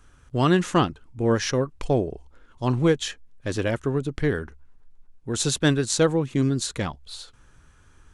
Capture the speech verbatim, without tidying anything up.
One in front bore a short pole, on which, as it afterwards appeared, were suspended several human scalps.